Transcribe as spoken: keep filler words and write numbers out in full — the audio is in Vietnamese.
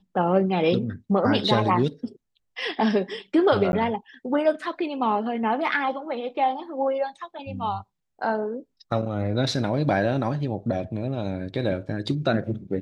Trời ơi, ngày Đúng đấy rồi. mở miệng ra Rachel là Wood. ừ, cứ mở miệng ra Ờ, là we don't talk anymore thôi, nói với ai cũng vậy hết trơn á, we don't talk ừ. anymore. Ừ. Xong rồi nó sẽ nổi bài đó, nổi thêm một đợt nữa là cái đợt à, chúng ta cũng về